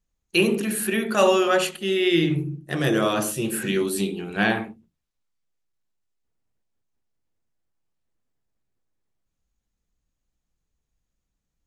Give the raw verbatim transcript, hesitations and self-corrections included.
Entre frio e calor, eu acho que é melhor assim, friozinho, né?